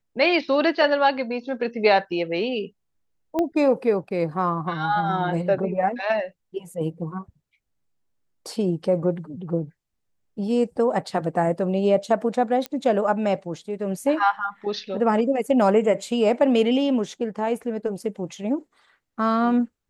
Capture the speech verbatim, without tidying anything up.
नहीं, सूर्य चंद्रमा के बीच में पृथ्वी आती है भाई। ओके ओके ओके, हाँ हाँ हाँ, हाँ वेरी तभी गुड यार। होता है। ये सही कहा। ठीक है, गुड गुड गुड। ये तो अच्छा बताया तुमने, ये अच्छा पूछा प्रश्न। चलो अब मैं पूछती हूँ तुमसे। हाँ हाँ पूछ लो। तुम्हारी तो वैसे नॉलेज अच्छी है, पर मेरे लिए ये मुश्किल था, इसलिए मैं तुमसे पूछ रही हूँ।